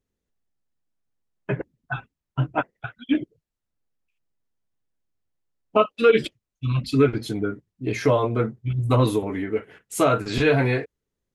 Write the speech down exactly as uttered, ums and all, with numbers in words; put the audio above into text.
Sanatçılar için, sanatçılar için de ya şu anda biraz daha zor gibi. Sadece hani